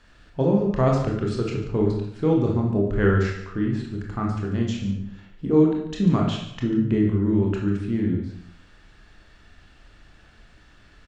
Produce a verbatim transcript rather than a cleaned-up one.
Although the prospect of such a post filled the humble parish priest with consternation, he owed too much to de Bérulle to refuse.